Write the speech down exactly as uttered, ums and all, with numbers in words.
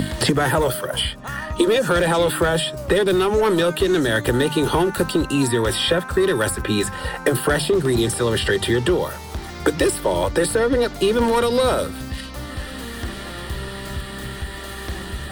to you by HelloFresh. You may have heard of HelloFresh. They're the number one meal kit in America, making home cooking easier with chef-created recipes and fresh ingredients delivered straight to your door. But this fall, they're serving up even more to love.